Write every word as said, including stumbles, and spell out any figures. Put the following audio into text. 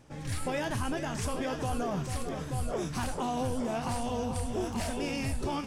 باید همه دستا بیاد بالا. هر آه آه میکن